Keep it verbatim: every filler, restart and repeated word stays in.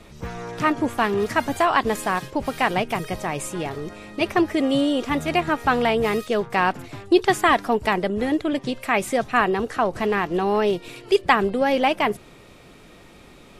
ท่านผู้ฟังข้าพเจ้าอรรณศักดิ์ผู้ประกาศรายการกระจายเสียงในค่ำคืนนี้ท่านจะได้รับฟังรายงานเกี่ยวกับยุทธศาสตร์ของการดำเนินธุรกิจขายเสื้อผ้านำเข้าขนาดน้อยติดตามด้วยรายการ